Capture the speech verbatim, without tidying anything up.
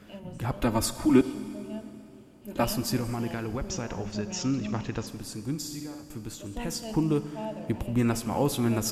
ihr habt da was Cooles, lass uns hier doch mal eine geile Website aufsetzen. Ich mache dir das ein bisschen günstiger, dafür bist du ein Testkunde. Wir probieren das mal aus und wenn das